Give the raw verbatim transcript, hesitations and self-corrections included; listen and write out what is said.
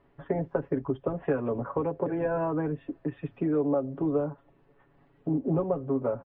En estas circunstancias, a lo mejor podría haber existido más dudas, no más dudas,